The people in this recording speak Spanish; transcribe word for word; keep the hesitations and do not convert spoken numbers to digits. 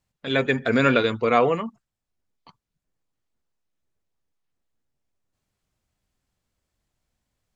en la tem- al menos en la temporada uno.